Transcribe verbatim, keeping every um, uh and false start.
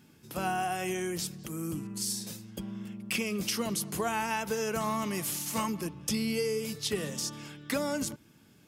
Fire's boots, King Trump's private army from the D H S, guns